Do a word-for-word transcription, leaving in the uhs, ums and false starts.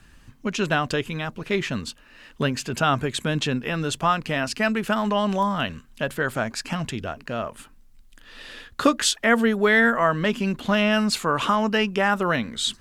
which is now taking applications. Links to topics mentioned in this podcast can be found online at fairfax county dot gov. Cooks everywhere are making plans for holiday gatherings.